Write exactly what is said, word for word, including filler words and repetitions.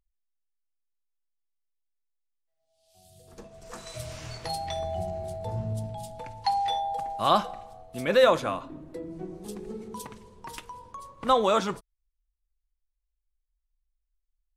啊，你没带钥匙啊？那我要是……